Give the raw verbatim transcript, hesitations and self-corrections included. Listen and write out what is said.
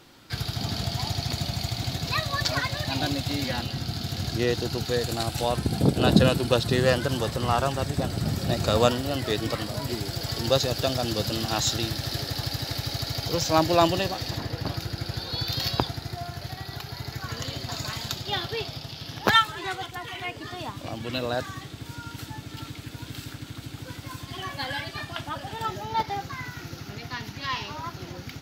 Enten iki kan. Nggih tutupe knalpot. Senajan tumbas dhewe enten mboten larang tapi kan nek gawan kan benten. Tumbas kadang kan mboten asli. Terus lampu-lampune Pak. Iya, Pi. Orang dapat lampu kayak gitu ya? Lampune L E D.